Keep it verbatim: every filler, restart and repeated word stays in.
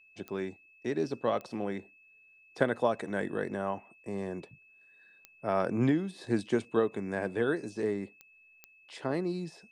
It is approximately ten o'clock at night right now, and uh, news has just broken that there is a Chinese